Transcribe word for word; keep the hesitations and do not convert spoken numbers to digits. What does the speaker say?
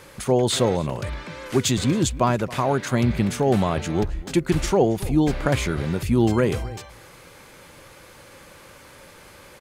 control solenoid, which is used by the powertrain control module to control fuel pressure in the fuel rail.